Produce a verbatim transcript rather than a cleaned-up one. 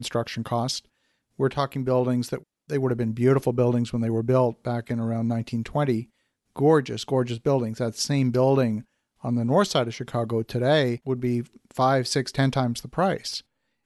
construction cost. We're talking buildings that they would have been beautiful buildings when they were built back in around nineteen twenty. Gorgeous, gorgeous buildings. That same building on the north side of Chicago today would be five, six, ten times the price.